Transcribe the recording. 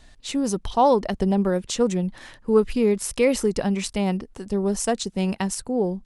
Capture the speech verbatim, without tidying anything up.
She was appalled at the number of children who appeared scarcely to understand that there was such a thing as school.